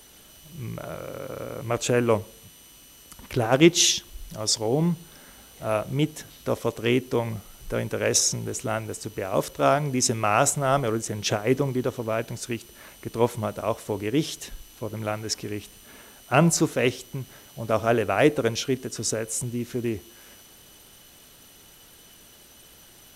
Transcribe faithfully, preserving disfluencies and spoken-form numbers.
äh, Marcello Klaric aus Rom äh, mit der Vertretung der Interessen des Landes zu beauftragen, diese Maßnahme oder diese Entscheidung, die der Verwaltungsgericht getroffen hat, auch vor Gericht, vor dem Landesgericht anzufechten und auch alle weiteren Schritte zu setzen, die für die